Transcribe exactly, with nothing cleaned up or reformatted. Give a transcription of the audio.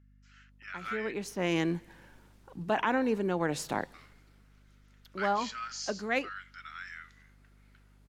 Yeah, I hear I, what you're saying, but I don't even know where to start. Well, a great...